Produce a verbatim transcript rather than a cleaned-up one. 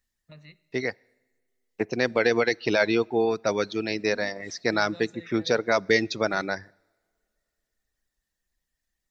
हाँ जी। ठीक है। इतने बड़े बड़े खिलाड़ियों को तवज्जो नहीं दे रहे हैं इसके नाम पे बस कि सही कह रहे फ्यूचर हैं। का बेंच बनाना है।